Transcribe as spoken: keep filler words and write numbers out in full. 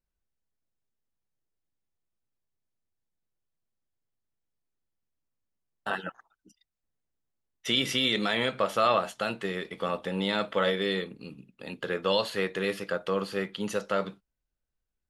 Ah, no. Sí, sí, a mí me pasaba bastante eh, cuando tenía por ahí de mm, entre doce, trece, catorce, quince hasta